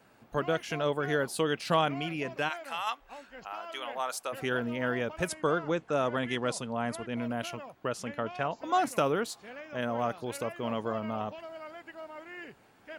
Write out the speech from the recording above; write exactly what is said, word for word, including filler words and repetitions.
production over here at Sorgatron Media dot com. Uh, doing a lot of stuff here in the area of Pittsburgh with uh, Renegade Wrestling Alliance, with the International Wrestling Cartel, amongst others, and a lot of cool stuff going over on uh,